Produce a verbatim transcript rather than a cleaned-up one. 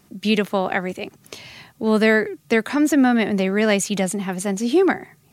beautiful, everything. Well, there there comes a moment when they realize he doesn't have a sense of humor.